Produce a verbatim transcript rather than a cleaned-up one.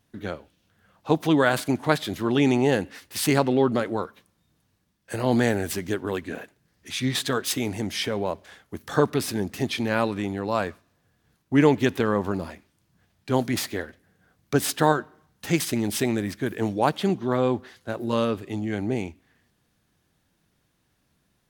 go. Hopefully we're asking questions. We're leaning in to see how the Lord might work. And oh man, does it get really good. As you start seeing him show up with purpose and intentionality in your life, we don't get there overnight. Don't be scared. But start tasting and seeing that he's good and watch him grow that love in you and me.